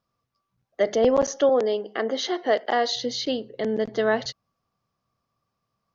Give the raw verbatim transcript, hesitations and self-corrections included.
The day was dawning, and the shepherd urged his sheep in the direction